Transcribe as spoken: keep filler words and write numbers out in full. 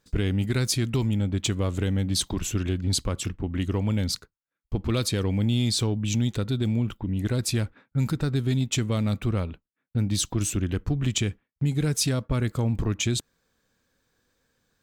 Spre emigrație domină de ceva vreme discursurile din spațiul public românesc. Populația României s-a obișnuit atât de mult cu migrația, încât a devenit ceva natural. În discursurile publice, migrația apare ca un proces